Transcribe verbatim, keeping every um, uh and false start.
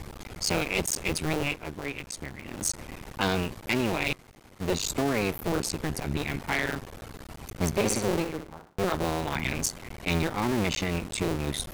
So it's it's really a great experience. Um, anyway, the story for Secrets of the Empire is basically you're part of the Rebel Alliance, and you're on a mission to